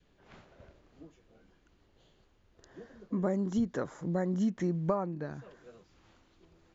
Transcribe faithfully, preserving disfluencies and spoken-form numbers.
бандитов бандиты банда